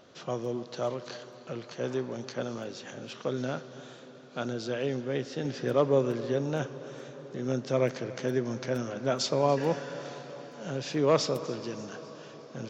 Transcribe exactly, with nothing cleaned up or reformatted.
فضل ترك الكذب وإن كان مازحا. إيش قلنا؟ أنا زعيم بيت في ربض الجنة لمن ترك الكذب وإن كان مازحا. لا، صوابه في وسط الجنة، يعني